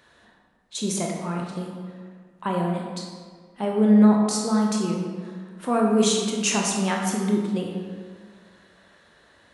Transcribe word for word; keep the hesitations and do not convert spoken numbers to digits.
She said quietly, "I own it. I will not lie to you, for I wish you to trust me absolutely."